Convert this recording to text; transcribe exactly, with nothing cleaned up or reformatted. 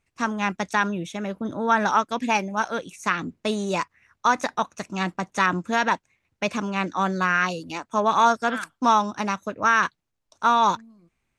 ทำงานประจำอยู่ใช่ไหมคุณอ้วนแล้วอ้อก็แพลนว่าเอออีกสามปีอ่ะอ้อจะออกจากงานประจำเพื่อแบบไปทำงานออนไลน์อย่างเงี้ยเพราะว่าอ้อก็ค่ะมองอนาคตว่าอ้ออืม